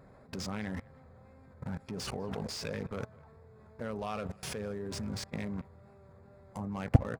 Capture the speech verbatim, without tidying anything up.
designer. It feels horrible to say, but there are a lot of failures in this game on my part.